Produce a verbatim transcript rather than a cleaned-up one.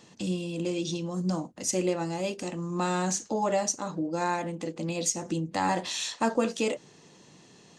eh, le dijimos, no, se le van a dedicar más horas a jugar, a entretenerse, a pintar, a cualquier